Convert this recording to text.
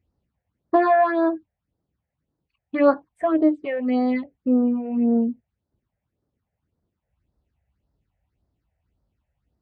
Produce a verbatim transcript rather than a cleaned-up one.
ああ。いや、そうですよね。うーん。